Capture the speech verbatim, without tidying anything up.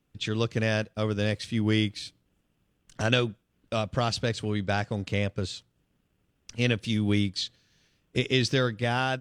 that you're looking at over the next few weeks? I know uh, prospects will be back on campus in a few weeks. Is there a guy